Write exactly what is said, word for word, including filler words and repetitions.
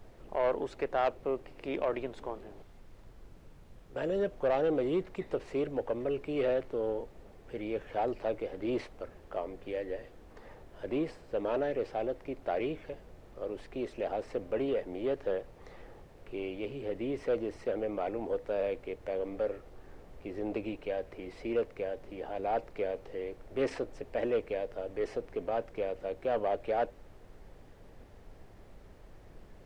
और उस किताब की ऑडियंस कौन है? मैंने जब कुरान मजीद की तफसीर मुकम्मल की है तो फिर ये ख्याल था कि हदीस पर काम किया जाए। हदीस ज़माना रिसालत की तारीख़ है और उसकी इस लिहाज से बड़ी अहमियत है कि यही हदीस है जिससे हमें मालूम होता है कि पैगंबर की ज़िंदगी क्या थी, सीरत क्या थी, हालात क्या थे, बेसत से पहले क्या था, बेसत के बाद क्या था, क्या वाक़यात